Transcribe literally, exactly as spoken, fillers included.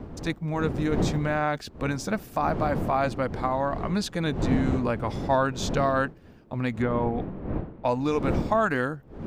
stick more to V O two max, but instead of five by fives by power, I'm just gonna do like a hard start. I'm gonna go a little bit harder